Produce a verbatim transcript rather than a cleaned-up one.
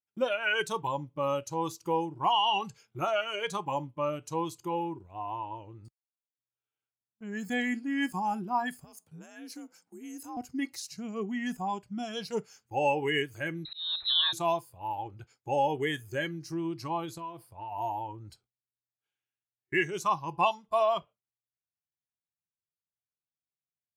Let a bumper toast go round, let a bumper toast go round. May they live a life of pleasure, without mixture, without measure, for with them joys are found, for with them true joys are found. Here's a bumper.